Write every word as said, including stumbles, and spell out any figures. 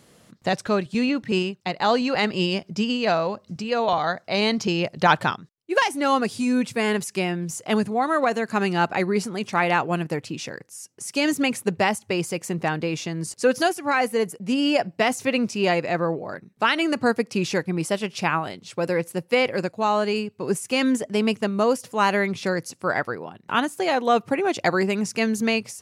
That's code U U P at L U M E D E O D O R A N T dot com. You guys know I'm a huge fan of Skims, and with warmer weather coming up, I recently tried out one of their t-shirts. Skims makes the best basics and foundations, so it's no surprise that it's the best-fitting tee I've ever worn. Finding the perfect t-shirt can be such a challenge, whether it's the fit or the quality, but with Skims, they make the most flattering shirts for everyone. Honestly, I love pretty much everything Skims makes,